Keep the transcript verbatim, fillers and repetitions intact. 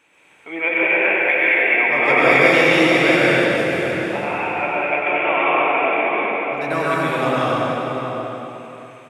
I mean, I, I, I, I don't know. They don't